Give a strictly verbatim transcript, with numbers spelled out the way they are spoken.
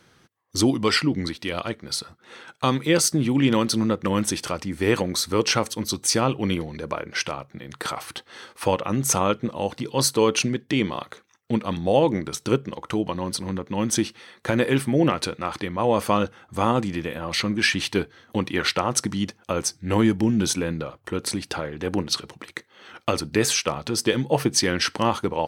So überschlugen sich die Ereignisse. Am ersten Juli neunzehnhundertneunzig trat die Währungs-, Wirtschafts- und Sozialunion der beiden Staaten in Kraft. Fortan zahlten auch die Ostdeutschen mit D-Mark. Und am Morgen des dritten Oktober neunzehnhundertneunzig, keine elf Monate nach dem Mauerfall, war die D D R schon Geschichte und ihr Staatsgebiet als neue Bundesländer plötzlich Teil der Bundesrepublik. Also des Staates, der im offiziellen Sprachgebrauch